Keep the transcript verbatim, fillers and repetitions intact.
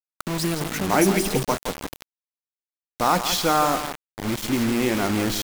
majú byť opatrné. Báť sa, myslím, nie je na mieste.